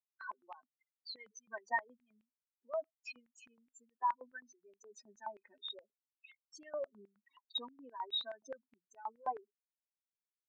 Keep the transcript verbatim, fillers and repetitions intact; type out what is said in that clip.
很晚，所以基本上一天，不过其实其实大部分时间在车上也可以睡，就嗯总体来说就比较累，